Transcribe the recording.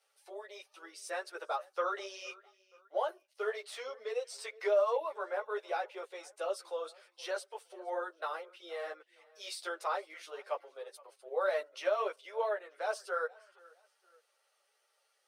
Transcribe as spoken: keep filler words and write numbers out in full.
forty-three cents with about thirty-one, thirty-two minutes to go. Remember, the I P O phase does close just before nine p.m. Eastern time, usually a couple minutes before. And Joe, if you are an investor,